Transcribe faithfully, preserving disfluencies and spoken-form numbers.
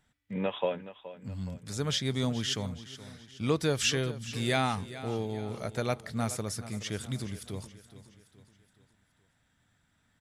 נכון, נכון, נכון. וזה מה שיהיה ביום ראשון. לא תאפשר פגיעה או הטלת קנס על עסקים שהחליטו לפתוח.